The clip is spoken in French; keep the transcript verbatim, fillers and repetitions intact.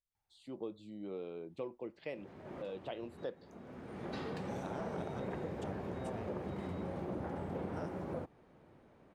sur du euh, John Coltrane, euh, Giant Step.